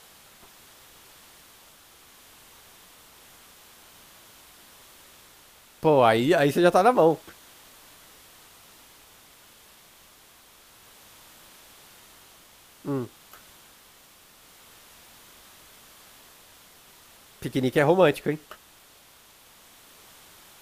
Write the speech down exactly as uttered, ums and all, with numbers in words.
Pô, aí, aí você já tá na mão. Hum. Piquenique é romântico, hein?